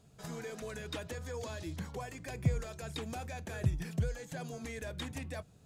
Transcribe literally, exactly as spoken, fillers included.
Tule mwone katefe wali, wali kakelo akasumaka kali, lole shamumira biti tap.